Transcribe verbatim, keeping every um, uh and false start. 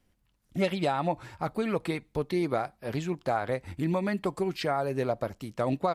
E arriviamo a quello che poteva risultare il momento cruciale della partita. Un quarto